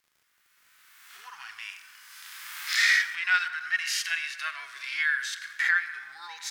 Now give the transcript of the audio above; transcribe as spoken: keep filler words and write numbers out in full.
What do I mean? We know there have been many studies done over the years comparing the world's